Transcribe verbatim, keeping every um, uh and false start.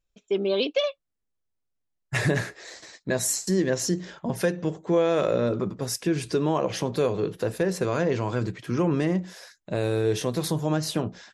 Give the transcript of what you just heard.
C'est mérité. Merci, merci. En fait, pourquoi? Euh, bah, parce que justement, alors chanteur, euh, tout à fait, c'est vrai, et j'en rêve depuis toujours, mais euh, chanteur sans formation.